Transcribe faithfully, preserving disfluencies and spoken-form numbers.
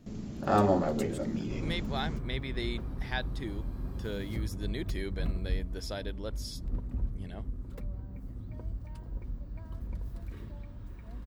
I'm on my way to the meeting. Maybe, maybe they had to to use the new tube, and they decided, let's, you know.